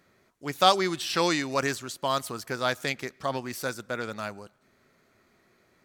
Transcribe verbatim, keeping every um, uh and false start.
We thought we would show you what his response was because I think it probably says it better than I would.